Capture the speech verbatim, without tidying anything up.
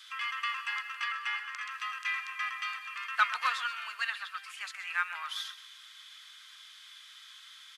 Tampoco son muy buenas las noticias que digamos.